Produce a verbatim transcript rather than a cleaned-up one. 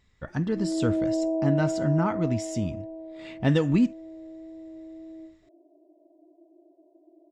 under the surface and thus are not really seen, and that we